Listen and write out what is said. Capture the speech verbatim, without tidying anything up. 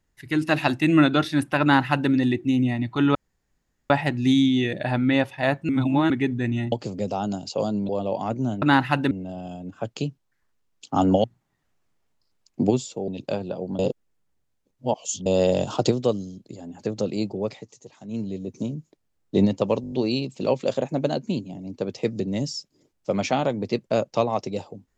في كلتا الحالتين ما نقدرش نستغنى عن حد من الاتنين، يعني كل واحد ليه أهمية في حياتنا مهم جدا يعني. موقف جدعنة، سواء ولو قعدنا نستغنى عن حد من ن- نحكي عن مواقف. بص، هو من الأهل أو من وحش، آه، هتفضل يعني هتفضل إيه جواك حتة الحنين للاتنين، لأن أنت برضو إيه في الأول وفي الآخر إحنا بني آدمين، يعني أنت بتحب الناس، فمشاعرك بتبقى طالعة تجاههم.